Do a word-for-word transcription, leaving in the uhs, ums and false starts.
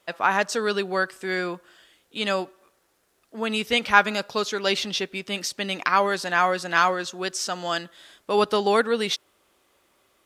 I had to really work through, you know, when you think having a close relationship, you think spending hours and hours and hours with someone. But what the Lord really